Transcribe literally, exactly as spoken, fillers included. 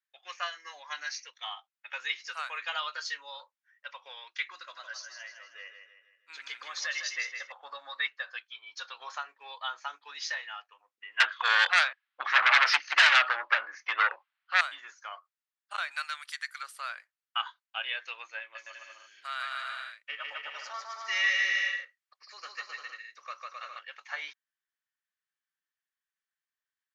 お子さんのお話とか、なんかぜひちょっとこれから私もやっぱこう結婚とかまだしてないので、ちょっと結婚したりして、やっぱ子供できた時にちょっとご参考あ参考にしたいなと思って、なんかこう、はい、奥さんの話聞きたいなと思ったんですけど、はい、いいですか？はい、何でも聞いてください。あ、ありがとうございます。はい。え、やっぱお子さんって子育てとかやっぱ大変